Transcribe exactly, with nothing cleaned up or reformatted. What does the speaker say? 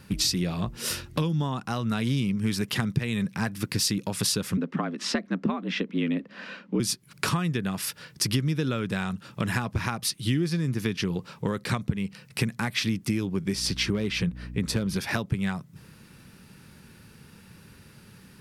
H C R. Omar Al-Naim, who's the campaign and advocacy officer from the Private Sector Partnership Unit, was kind enough to give me the lowdown on how perhaps you as an individual or a company can actually deal with this situation in terms of helping out